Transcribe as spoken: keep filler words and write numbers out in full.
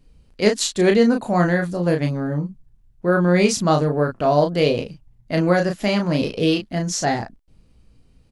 It stood in the corner of the living room, where Marie's mother worked all day, and where the family ate and sat.